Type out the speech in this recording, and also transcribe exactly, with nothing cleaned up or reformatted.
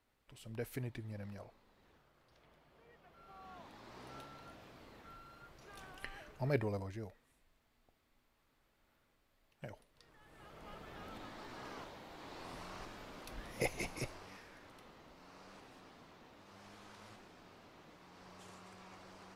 To jsem definitivně neměl. Máme doleva, že jo? Jo.